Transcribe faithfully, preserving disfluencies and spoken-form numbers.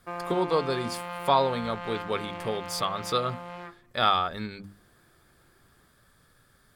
It's cool, though, that he's following up with what he told Sansa uh, in